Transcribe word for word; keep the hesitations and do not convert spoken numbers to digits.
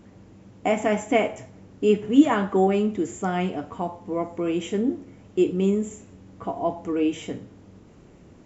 as I said if we are going to sign a cooperation it means cooperation